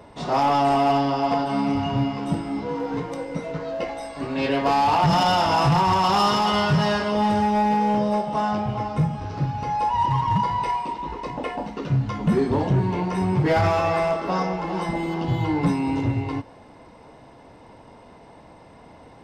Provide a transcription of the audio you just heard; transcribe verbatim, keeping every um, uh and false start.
निर्वाण रूपं विभुं व्यापम्